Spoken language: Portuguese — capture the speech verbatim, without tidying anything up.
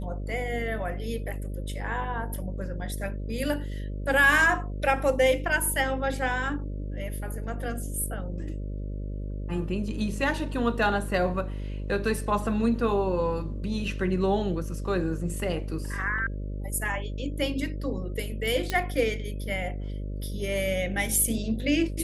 no hotel, ali perto do teatro, uma coisa mais tranquila, para poder ir para a selva já é, fazer uma transição, né? Ah, entendi. E você acha que um hotel na selva, eu tô exposta muito bicho, pernilongo, essas coisas, insetos? Ah, mas aí tem de tudo. Tem desde aquele que é, que é mais simples,